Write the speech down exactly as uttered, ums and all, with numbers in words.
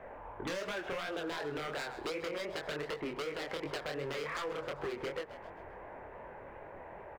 jobal to anga laaɓi nogas ɓeyde hen capanɗe tati ɓeyda kadi capanɗe nayyi hawra sappo e jeetati